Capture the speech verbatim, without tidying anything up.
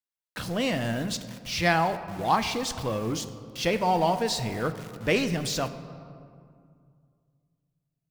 cleansed, shall wash his clothes, shave all off his hair, bathe himself